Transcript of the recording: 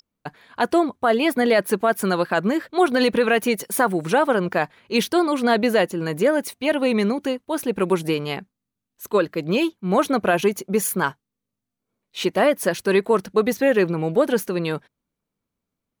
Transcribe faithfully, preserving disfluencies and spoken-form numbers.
О том, полезно ли отсыпаться на выходных, можно ли превратить сову в жаворонка и что нужно обязательно делать в первые минуты после пробуждения. Сколько дней можно прожить без сна? Считается, что рекорд по беспрерывному бодрствованию